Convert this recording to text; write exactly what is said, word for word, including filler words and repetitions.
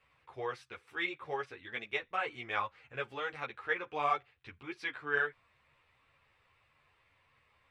course, the free course that you're going to get by email, and have learned how to create a blog to boost your career.